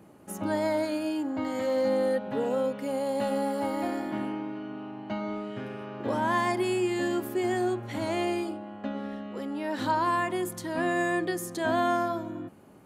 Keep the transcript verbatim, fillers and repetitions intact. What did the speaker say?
Explain it broken. Why do you feel pain when your heart is turned to stone?